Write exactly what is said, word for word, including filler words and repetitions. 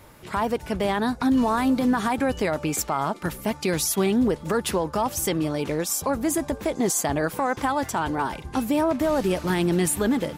Private Cabana, unwind in the hydrotherapy spa, perfect your swing with virtual golf simulators, or visit the fitness center for a Peloton ride. Availability at Langham is limited.